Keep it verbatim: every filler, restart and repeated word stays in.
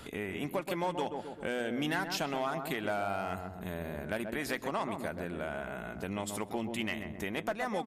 eh, in qualche modo eh, minacciano anche la, eh, la ripresa economica del, del nostro continente. Ne parliamo